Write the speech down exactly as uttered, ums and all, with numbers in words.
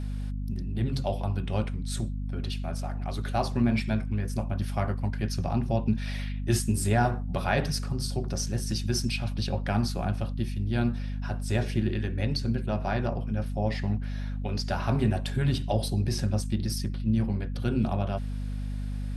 nimmt auch an Bedeutung zu, würde ich mal sagen. Also Classroom Management, um jetzt nochmal die Frage konkret zu beantworten, ist ein sehr breites Konstrukt. Das lässt sich wissenschaftlich auch gar nicht so einfach definieren, hat sehr viele Elemente mittlerweile auch in der Forschung. Und da haben wir natürlich auch so ein bisschen was wie Disziplinierung mit drin, aber da